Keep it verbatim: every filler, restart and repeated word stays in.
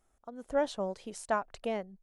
On the threshold he stopped again.